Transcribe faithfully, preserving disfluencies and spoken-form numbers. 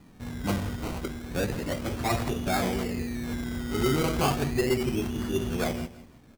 But it's a constant battle. We're going to talk about this situation right now.